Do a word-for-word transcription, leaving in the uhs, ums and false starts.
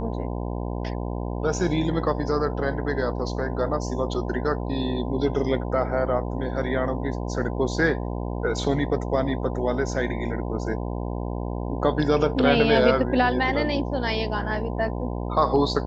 मुझे। वैसे रील में काफी ज्यादा ट्रेंड पे गया था उसका एक गाना शिवा चौधरी का कि मुझे डर लगता है रात में हरियाणा की सड़कों से, सोनीपत पानीपत वाले साइड की लड़कों से। काफी ज्यादा ट्रेंड नहीं, में अभी है तो फिलहाल ये मैंने गाना। नहीं सुना ये गाना अभी तक। हाँ हो सकता